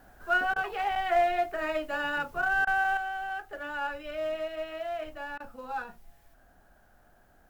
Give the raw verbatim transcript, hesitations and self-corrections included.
По этой да по траве да хва.